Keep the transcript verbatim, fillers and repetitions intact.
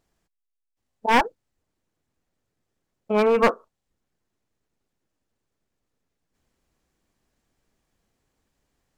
نعم. يعني ب...